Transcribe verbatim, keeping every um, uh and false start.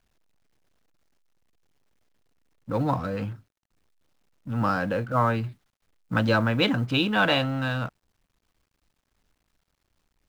Đúng rồi. Nhưng mà để coi, mà giờ mày biết thằng Chí nó đang ờ,